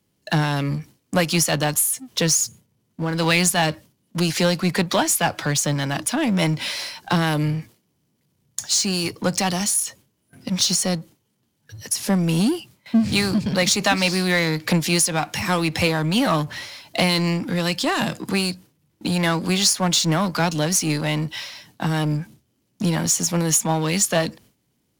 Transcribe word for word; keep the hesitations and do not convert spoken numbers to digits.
um, like you said, that's just one of the ways that we feel like we could bless that person in that time. And um, she looked at us and she said, "It's for me." You like, she thought maybe we were confused about how we pay our meal. And we were like, yeah, we, you know, we just want you to know God loves you. And, um, you know, this is one of the small ways that